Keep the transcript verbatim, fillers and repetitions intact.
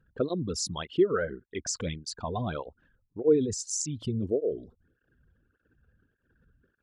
"Columbus, my hero!" exclaims Carlyle, "royalist seeking of all."